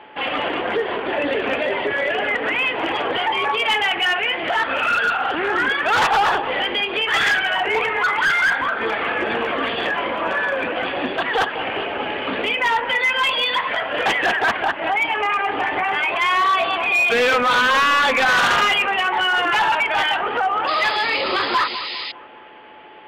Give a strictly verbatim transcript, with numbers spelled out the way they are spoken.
Pero maga.